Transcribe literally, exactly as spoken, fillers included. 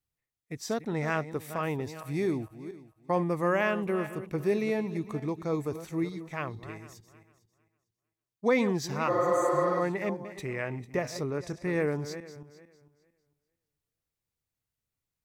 It certainly had the finest view. From the veranda of the pavilion you could look over three counties. Wayne's house wore an empty and desolate appearance.